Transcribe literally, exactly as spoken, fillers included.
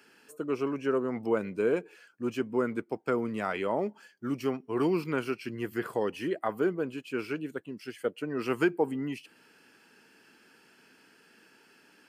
z tego, że ludzie robią błędy, ludzie błędy popełniają, ludziom różne rzeczy nie wychodzi, a wy będziecie żyli w takim przeświadczeniu, że wy powinniście